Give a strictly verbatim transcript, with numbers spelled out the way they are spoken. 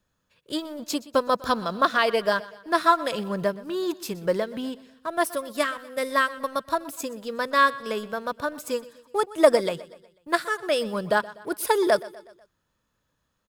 ꯏꯪ ꯆꯤꯛꯄ ꯃꯐꯝ ꯑꯃ ꯍꯥꯏꯔꯒ ꯅꯍꯥꯛꯅ ꯑꯩꯉꯣꯟꯗ ꯃꯤ ꯆꯤꯟꯕ ꯂꯝꯕꯤ ꯑꯃꯁꯨꯡ ꯌꯥꯝꯅ ꯂꯥꯡꯕ ꯃꯐꯝꯁꯤꯡꯒꯤ ꯃꯅꯥꯛ ꯂꯩꯕ ꯃꯐꯝꯁꯤꯡ ꯎꯠꯂꯒ ꯂꯩ꯫ ꯅꯍꯥꯛꯅ ꯑꯩꯉꯣꯟꯗ ꯎꯠꯁꯜꯂꯛ